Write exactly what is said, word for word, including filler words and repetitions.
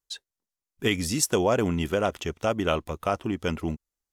Există oare un nivel acceptabil al păcatului pentru un